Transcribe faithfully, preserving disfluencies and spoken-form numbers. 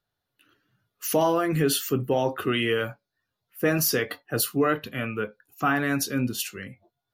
Following his football career, Fencik has worked in the finance industry.